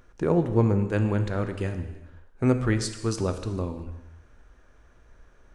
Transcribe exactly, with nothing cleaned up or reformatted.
The old woman then went out again, and the priest was left alone.